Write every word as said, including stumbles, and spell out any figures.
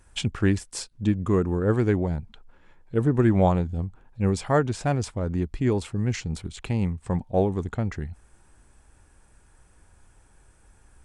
Priests did good wherever they went. Everybody wanted them, and it was hard to satisfy the appeals for missions which came from all over the country.